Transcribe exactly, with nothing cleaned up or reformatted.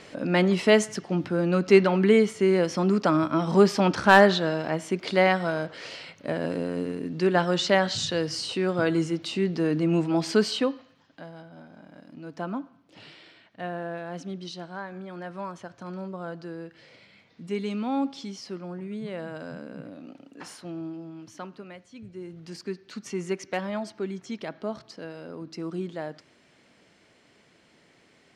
manifeste qu'on peut noter d'emblée, c'est sans doute un, un recentrage assez clair euh, de la recherche sur les études des mouvements sociaux, euh, notamment. Euh, Azmi Bishara a mis en avant un certain nombre de, d'éléments qui, selon lui, euh, sont symptomatiques de, de ce que toutes ces expériences politiques apportent euh, aux théories de la